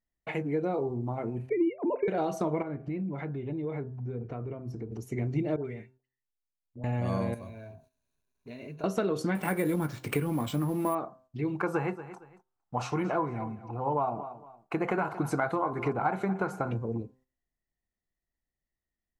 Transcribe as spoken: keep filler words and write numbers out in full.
واحد كده ومع والفرقه اصلا عباره عن اتنين، واحد بيغني وواحد بتاع درامز كده، بس جامدين قوي يعني. اه فاهم. آه يعني انت اصلا لو سمعت حاجه اليوم هتفتكرهم، عشان هم ليهم كذا هيت مشهورين قوي يعني، اللي هو كده كده هتكون سمعتهم قبل كده. عارف انت، استنى بقول لك.